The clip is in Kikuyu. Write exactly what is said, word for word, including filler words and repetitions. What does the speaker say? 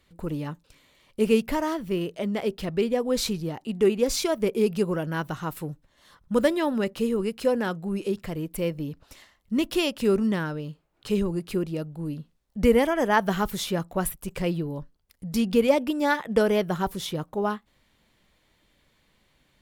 kũrĩa. Ĩgĩikara thĩ na ĩkĩambĩrĩria gwĩciria indo iria ciothe ĩngĩgũra na thahabu. Mũthenya ũmwe kĩihũ gĩkĩona ngui ĩikarĩte thĩ. Nĩkĩĩ kĩũru nawe? Kĩihũ gĩkĩũria ngui. Ndĩrerorera thahabu ciakwa citikaiywo. Ndingĩrĩa nginya ndore thahabu ciakwa.